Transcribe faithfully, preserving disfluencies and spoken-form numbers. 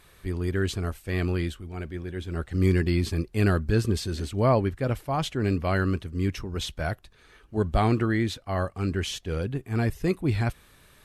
be leaders in our families. We want to be leaders in our communities and in our businesses as well. We've got to foster an environment of mutual respect where boundaries are understood. And I think we have